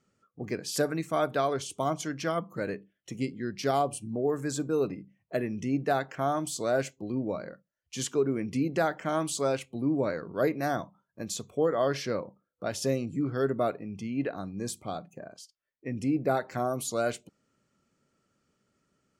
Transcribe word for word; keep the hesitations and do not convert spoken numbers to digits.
We'll get a seventy-five dollars sponsored job credit to get your jobs more visibility at Indeed.com slash Blue Wire. Just go to Indeed.com slash Blue Wire right now and support our show by saying you heard about Indeed on this podcast. Indeed.com slash